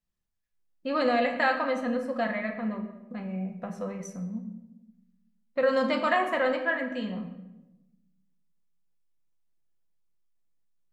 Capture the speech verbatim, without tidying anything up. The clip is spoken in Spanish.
Y bueno, él estaba comenzando su carrera cuando eh, pasó eso, ¿no? Pero no te acuerdas de Cervoni Florentino.